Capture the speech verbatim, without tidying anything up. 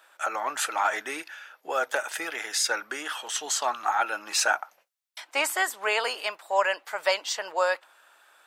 العنف العائلي وتأثيره السلبي خصوصا على النساء. This is really important prevention work.